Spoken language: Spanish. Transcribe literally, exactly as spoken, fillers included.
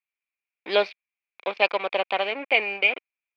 Los o sea, como tratar de entender